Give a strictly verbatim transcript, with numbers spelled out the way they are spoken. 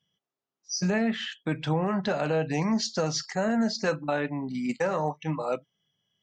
Slash betonte allerdings, dass keines der beiden Lieder auf dem Album